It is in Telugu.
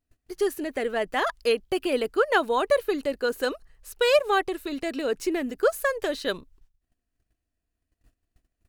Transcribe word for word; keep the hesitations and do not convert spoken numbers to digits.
చూసిన తర్వాత ఎట్టకేలకు నా వాటర్ ఫిల్టర్ కోసం స్పేర్ వాటర్ ఫిల్టర్లు వచ్చినందుకు సంతోషం.